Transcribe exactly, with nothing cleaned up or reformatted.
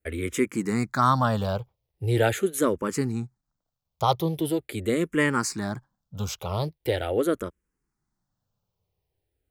गाडयेचें कितेंय काम आयल्यार निराशूच जावपाचें न्ही. तातूंत तुजो कितेंय प्लॅन आसल्यार दुश्काळांत तेरावो जाता.